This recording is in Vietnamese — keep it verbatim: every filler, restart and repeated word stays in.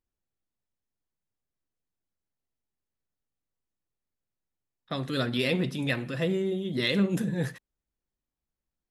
Không, tôi làm dự án về chuyên ngành tôi thấy dễ lắm.